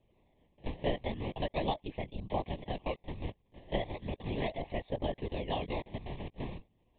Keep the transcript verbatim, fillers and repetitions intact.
A lot is an important about accessible to the larger